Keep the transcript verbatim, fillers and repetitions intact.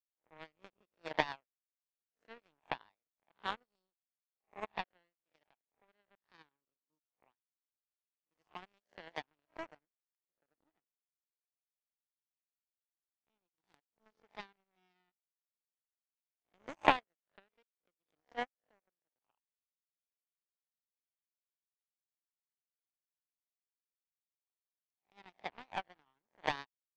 And I set my oven on so that